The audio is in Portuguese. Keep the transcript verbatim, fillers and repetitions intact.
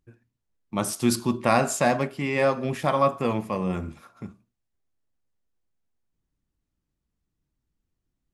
Mas se tu escutar, saiba que é algum charlatão falando.